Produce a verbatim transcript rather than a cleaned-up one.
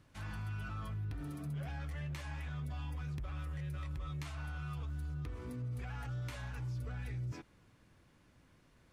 Every day I'm always barring up my mouth.